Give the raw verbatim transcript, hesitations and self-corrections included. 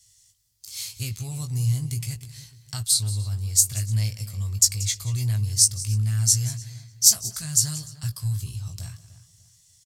Jej pôvodný handicap, absolvovanie strednej ekonomickej školy namiesto gymnázia, sa ukázal ako výhoda.